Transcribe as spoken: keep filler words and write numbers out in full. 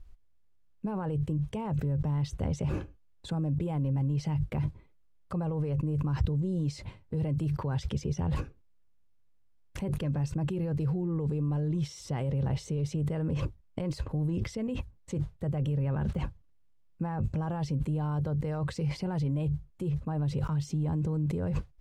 Mä valittiin kääpyöpäästäisen, Suomen pienimmän nisäkkä, kun mä luvin, että niitä mahtuu viisi yhden tikkuaski sisällä. Hetken päästä mä kirjoitin hulluvimman lisää erilaisia esitelmiä. Ens huvikseni, sit tätä kirjaa varten. Mä plarasin tietoteoksi, selasin netti, vaivasin asiantuntijoita.